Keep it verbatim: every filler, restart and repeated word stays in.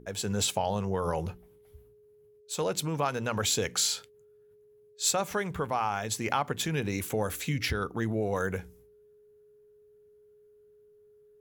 lives in this fallen world. So let's move on to number six. Suffering provides the opportunity for future reward.